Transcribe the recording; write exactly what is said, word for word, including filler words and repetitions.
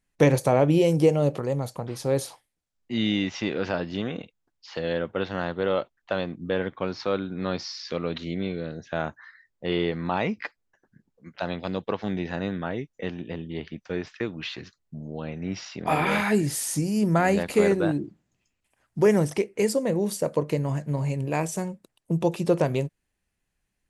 pero estaba bien lleno de problemas cuando hizo eso. Y sí, o sea, Jimmy, severo personaje, pero también Better Call Saul no es solo Jimmy, weón, o sea, eh, Mike, también cuando profundizan en Mike, el, el viejito este, ush, es buenísimo, weón. Ay, sí, ¿Sí se acuerda? Michael. Bueno, es que eso me gusta porque nos, nos enlazan un poquito también